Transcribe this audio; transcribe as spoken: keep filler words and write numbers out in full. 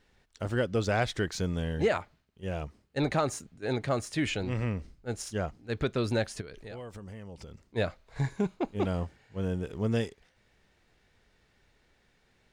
I forgot those asterisks in there. Yeah. Yeah. In the cons in the Constitution. Mm-hmm. That's yeah. They put those next to it. Yeah. Or from Hamilton. Yeah. You know, when they, when they